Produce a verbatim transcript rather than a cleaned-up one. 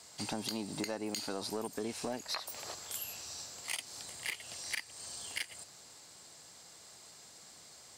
Sometimes you need to do that even for those little bitty flakes.